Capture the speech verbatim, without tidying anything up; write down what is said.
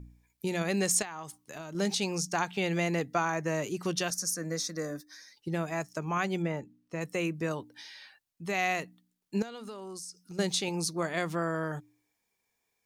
you know, in the South, uh, lynchings documented by the Equal Justice Initiative, you know, at the monument that they built, that none of those lynchings were ever